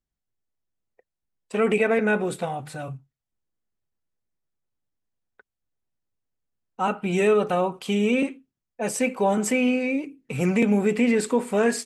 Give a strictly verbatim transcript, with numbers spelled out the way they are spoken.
चलो ठीक है भाई, मैं पूछता हूँ आपसे अब। आप ये बताओ कि ऐसी कौन सी हिंदी मूवी थी जिसको फर्स्ट